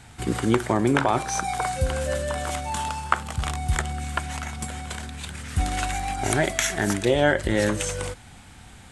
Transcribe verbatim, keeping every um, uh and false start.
Continue forming the box. Alright, and there is